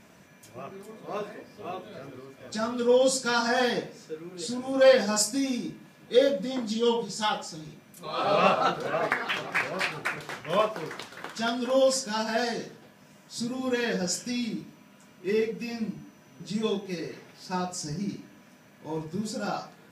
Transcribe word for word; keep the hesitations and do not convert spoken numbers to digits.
चंद रोज का है सुरूरे हस्ती, एक दिन जियो के साथ सही। चंद रोज का है सुरूरे हस्ती, एक दिन जियो के साथ सही। और दूसरा